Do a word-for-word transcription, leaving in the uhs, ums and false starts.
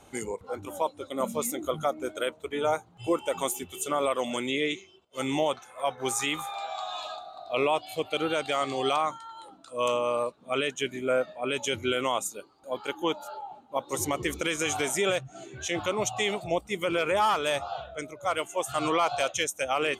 pentru faptul că ne-au fost încălcate drepturile. Curtea Constituțională a României, în mod abuziv, a luat hotărârea de a anula uh, alegerile, alegerile noastre. Au trecut aproximativ treizeci de zile și încă nu știm motivele reale pentru care au fost anulate aceste alegeri.